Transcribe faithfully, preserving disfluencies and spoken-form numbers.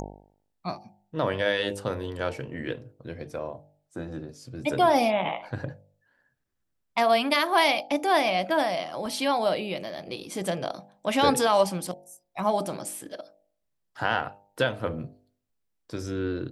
嗯，那我应该超能力应该要选预言，我就可以知道这件事是不是哎，真的。对耶，哎，我应该会，哎，对耶，对耶，我希望我有预言的能力，是真的。我希望知对，道我什么时候死，然后我怎么死的。哈，这样很就是